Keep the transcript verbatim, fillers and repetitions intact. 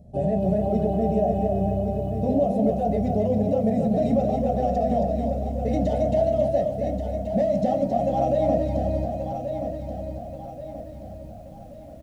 मैंने तुम्हें कोई दुख नहीं दिया है। तुम और सुमित्रा देवी दोनों मिलकर मेरी जिंदगी बर्बाद कर देना चाहते हो, लेकिन जाकर क्या देना उससे? मैं जान चाहने वाला नहीं हूँ।